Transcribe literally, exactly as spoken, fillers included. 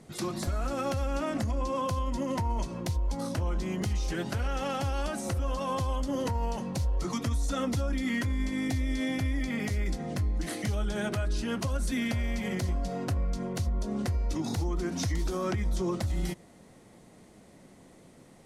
تو تنهامو خالی میشه دستامو بگو دوستم داری بی خیال بچه بازی تو خودت چی داری تو دی